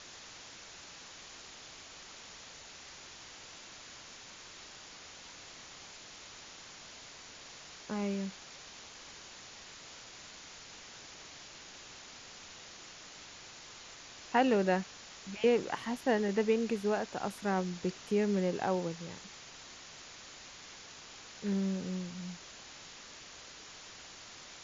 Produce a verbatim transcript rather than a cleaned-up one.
أيوه. حلو ده. بيبقى حاسة ان ده بينجز وقت اسرع بكتير من الاول يعني. امم